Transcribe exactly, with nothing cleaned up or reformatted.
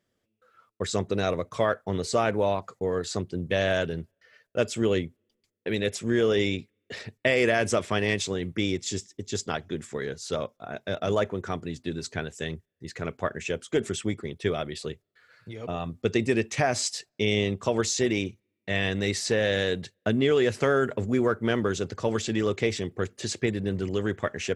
or something out of a cart on the sidewalk or something bad. And that's really, I mean, it's really, A, it adds up financially, and B, it's just, it's just not good for you. So I, I like when companies do this kind of thing, these kind of partnerships. Good for Sweetgreen too, obviously. Yep. Um, but they did a test in Culver City, and they said a nearly a third of WeWork members at the Culver City location participated in the delivery partnership